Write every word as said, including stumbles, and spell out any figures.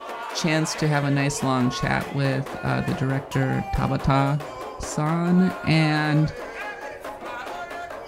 chance to have a nice long chat with uh, the director Tabata-san, and